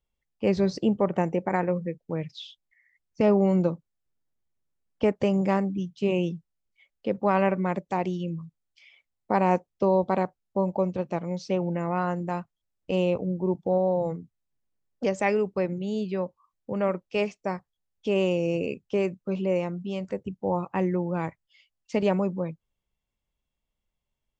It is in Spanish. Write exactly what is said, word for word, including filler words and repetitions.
que eso es importante para los recuerdos. Segundo, que tengan D J, que puedan armar tarima para todo, para con- contratar, no sé, una banda, eh, un grupo, ya sea grupo de millo, una orquesta, que, que pues le dé ambiente tipo a- al lugar. Sería muy bueno.